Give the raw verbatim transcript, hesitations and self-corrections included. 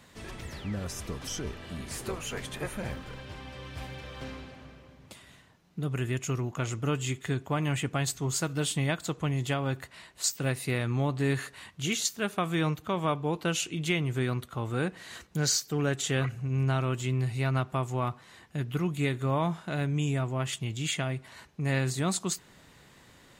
Na sto trzy i sto sześć F M. Dobry wieczór, Łukasz Brodzik. Kłaniam się Państwu serdecznie jak co poniedziałek w strefie młodych. Dziś strefa wyjątkowa, bo też i dzień wyjątkowy. Stulecie narodzin Jana Pawła drugiego mija właśnie dzisiaj. W związku z